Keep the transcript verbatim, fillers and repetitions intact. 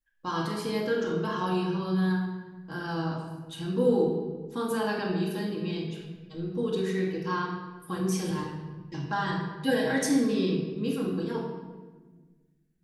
把这些都准备好以后呢，呃，全部放在那个米粉里面，全部就是给它混起来，搅拌。对，而且你米粉不要